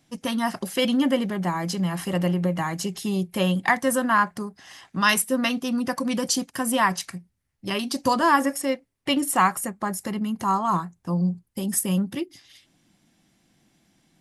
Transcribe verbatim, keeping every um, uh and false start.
E tem a, o Feirinha da Liberdade, né? A Feira da Liberdade, que tem artesanato, mas também tem muita comida típica asiática. E aí, de toda a Ásia que você pensar, que você pode experimentar lá. Então, tem sempre.